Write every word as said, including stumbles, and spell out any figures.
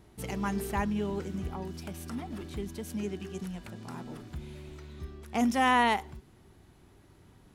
and First Samuel in the Old Testament, which is just near the beginning of the Bible. And uh,